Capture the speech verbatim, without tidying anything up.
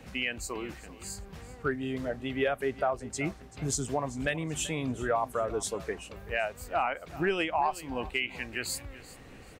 D N Solutions. Previewing our D V F eight thousand T. This is one of many machines we offer out of this location. Yeah, it's a really awesome location. Just